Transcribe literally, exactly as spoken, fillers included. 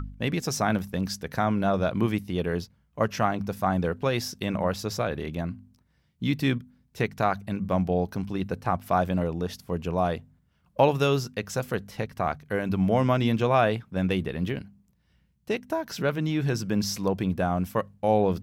Maybe it's a sign of things to come now that movie theaters are trying to find their place in our society again. YouTube, TikTok, and Bumble complete the top five in our list for July. All of those, except for TikTok, earned more money in July than they did in June. TikTok's revenue has been sloping down for all of